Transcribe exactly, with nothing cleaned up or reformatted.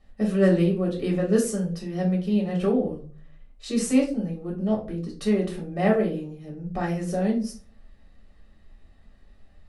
If Lily would ever listen to him again at all, she certainly would not be deterred from marrying him by his own